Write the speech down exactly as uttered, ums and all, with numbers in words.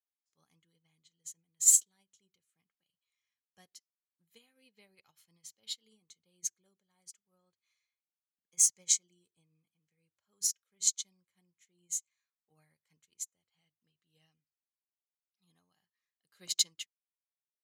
gospel and do evangelism in a slightly different way. But very, very often, especially in today's globalized world, especially in, in very post-Christian countries or countries that had maybe a, you know, a, a Christian